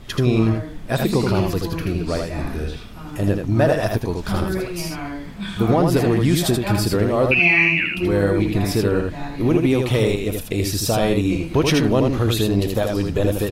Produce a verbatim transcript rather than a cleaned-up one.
between ethical conflicts between the right and the good, and meta-ethical conflicts. The ones that we're used to considering are the where we consider, would it be okay if a society butchered one person if that would benefit